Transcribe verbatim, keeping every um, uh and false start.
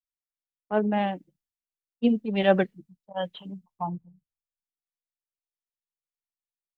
और मैं टीम की मेरा बट अच्छे से परफॉर्म करूँ।